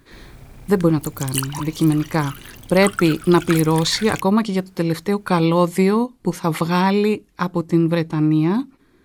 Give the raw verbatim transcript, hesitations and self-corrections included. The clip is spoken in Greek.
Δεν μπορεί να το κάνει αντικειμενικά. Πρέπει να πληρώσει ακόμα και για το τελευταίο καλώδιο που θα βγάλει από την Βρετανία